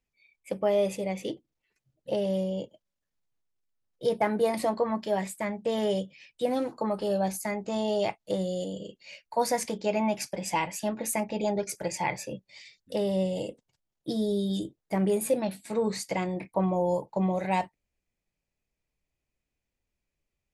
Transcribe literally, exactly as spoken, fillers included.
se puede decir así. Eh, y también son como que bastante, tienen como que bastante eh, cosas que quieren expresar, siempre están queriendo expresarse. Eh, y también se me frustran como, como rap.